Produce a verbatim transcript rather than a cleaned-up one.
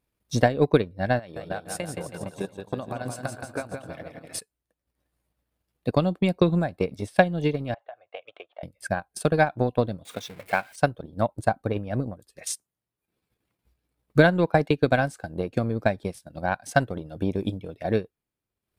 時代遅れにならないような鮮度を保つ、このバランス感覚が求められるんです。で、この文脈を踏まえて実際の事例に当てはめて見ていきたいんですが、それが冒頭でも少し触れたサントリーのザ・プレミアム・モルツです。ブランドを変えていくバランス感で興味深いケースなのがサントリーのビール飲料である